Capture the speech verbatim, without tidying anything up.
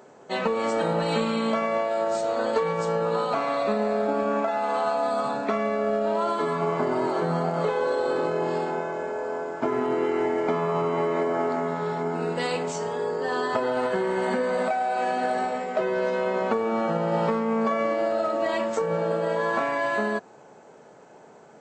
There is no way, so let's roll. Back to life.